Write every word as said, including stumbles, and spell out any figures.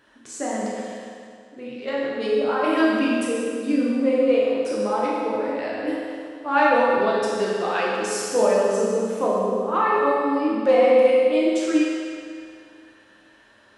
said, "The enemy I have beaten you may nail to my forehead. I don't want to divide the spoils of the foe. I only beg and entreat